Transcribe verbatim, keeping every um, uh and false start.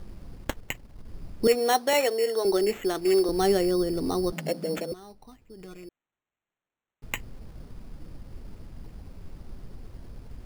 When my bear mingo ngoni flamingo mayo yo lo mawok ebenge ma ko you dore